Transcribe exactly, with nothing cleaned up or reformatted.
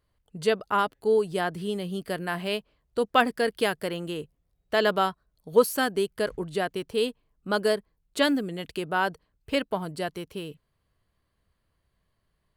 جب آپ کو یاد ہی نہیں کرنا ہے تو پڑھ کر کیا کریں گے طلباء غصہ دیکھ کر اٹھ جاتے تھے مگر چند منٹ کے بعد پھر پہنچ جاتے تھے۔